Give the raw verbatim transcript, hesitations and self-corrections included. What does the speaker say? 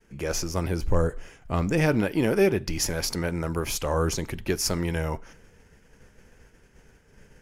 guesses on his part. Um, they had, an, you know, they had a decent estimate in number of stars and could get some, you know,